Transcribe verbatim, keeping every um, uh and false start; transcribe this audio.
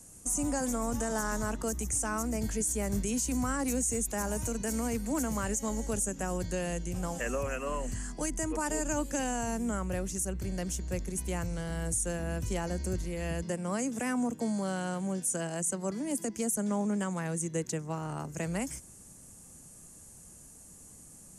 Single nou de la Narcotic Sound and Christian D și Marius este alături de noi. Bună, Marius, mă bucur să te aud din nou. Hello, hello. Uite, îmi pare rău că nu am reușit să-l prindem și pe Cristian să fie alături de noi. Vreau oricum mult să, să vorbim. Este piesă nouă, nu ne-am mai auzit de ceva vreme.